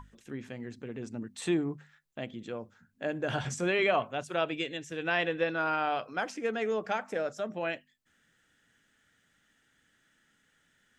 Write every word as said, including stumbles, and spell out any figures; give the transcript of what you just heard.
three fingers, but it is number two. Thank you, Joel. And uh, so there you go. That's what I'll be getting into tonight. And then uh, I'm actually going to make a little cocktail at some point.